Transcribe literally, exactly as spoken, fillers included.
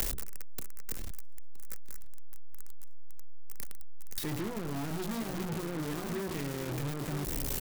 Sí, tío, ahora mismo no tengo idea, tío, que creo que no